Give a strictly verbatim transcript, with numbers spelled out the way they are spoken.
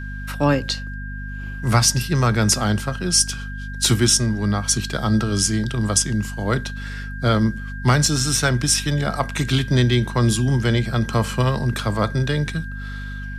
freut. Was nicht immer ganz einfach ist, zu wissen, wonach sich der andere sehnt und was ihn freut. Ähm, meinst du, es ist ein bisschen ja abgeglitten in den Konsum, wenn ich an Parfum und Krawatten denke?